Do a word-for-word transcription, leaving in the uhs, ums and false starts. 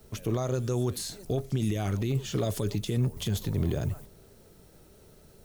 Nu știu, la Rădăuț opt miliarde și la Fălticeni cinci sute de milioane.